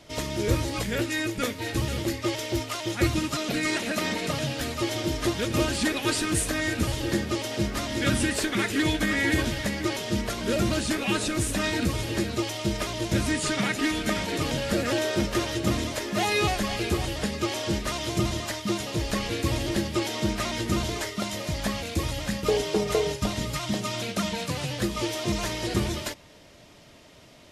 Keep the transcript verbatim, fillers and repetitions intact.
الراجل عشر سنين ما زيدش معاك يومين الراجل عشر سنين ما زيدش معاك يومين ايوه